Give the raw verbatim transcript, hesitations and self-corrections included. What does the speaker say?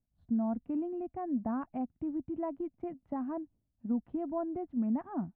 Snorkelling ᱞᱮᱠᱟᱱ ᱫᱟᱜ activity ᱞᱟᱹᱜᱤᱫ ᱪᱮᱫ ᱡᱟᱦᱟᱱ ᱨᱩᱠᱷᱤᱭᱟᱹ ᱵᱚᱱᱫᱮᱡ ᱢᱮᱱᱟᱜᱼᱟ ?